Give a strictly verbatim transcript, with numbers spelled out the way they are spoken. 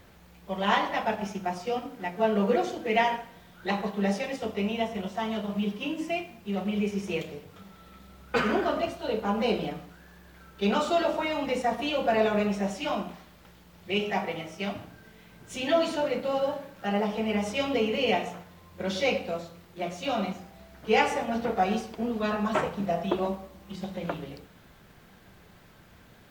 por la alta participación, la cual logró superar las postulaciones obtenidas en los años dos mil quince y dos mil diecisiete. En un contexto de pandemia, que no solo fue un desafío para la organización de esta premiación, sino y sobre todo para la generación de ideas, proyectos y acciones que hacen nuestro país un lugar más equitativo y sostenible.